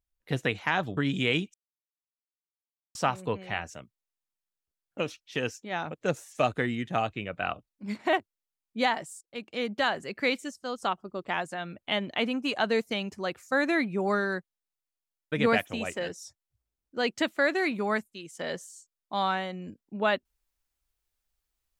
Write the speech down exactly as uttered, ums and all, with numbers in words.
because they have create philosophical mm-hmm. chasm. I was just, yeah. what the fuck are you talking about? Yes, it, it does. It creates this philosophical chasm. And I think the other thing to like further your, your thesis, like to further your thesis on what